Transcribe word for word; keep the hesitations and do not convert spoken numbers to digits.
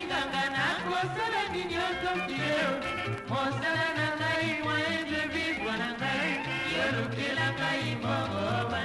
Nangana kosala minyoto kideo Mosala nangai waenje vivwa nangai Yolukila kai mogo